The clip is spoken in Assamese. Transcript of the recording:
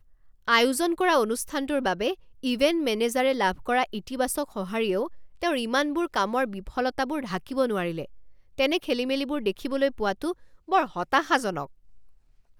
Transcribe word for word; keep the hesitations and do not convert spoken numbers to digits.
আয়োজন কৰা অনুষ্ঠানটোৰ বাবে ইভেণ্ট মেনেজাৰে লাভ কৰা ইতিবাচক সঁহাৰিয়েও তেওঁৰ ইমানবোৰ কামৰ বিফলতাবোৰ ঢাকিব নোৱাৰিলে। তেনে খেলিমেলিবোৰ দেখিবলৈ পোৱাটো বৰ হতাশাজনক।